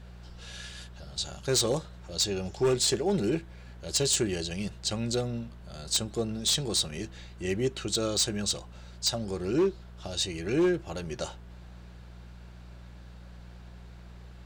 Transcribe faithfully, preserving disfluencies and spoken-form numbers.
자, 그래서 지금 구월 칠일 오늘 제출 예정인 정정 증권 신고서 및 예비 투자 설명서 참고를 하시기를 바랍니다.